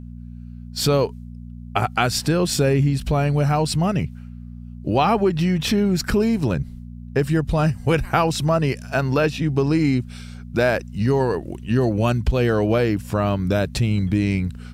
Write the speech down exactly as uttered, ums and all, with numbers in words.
So I, I still say he's playing with house money. Why would you choose Cleveland if you're playing with house money unless you believe that you're you're one player away from that team being